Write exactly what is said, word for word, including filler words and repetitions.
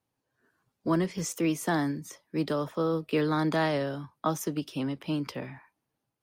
One of his three sons, Ridolfo Ghirlandaio, also became a painter.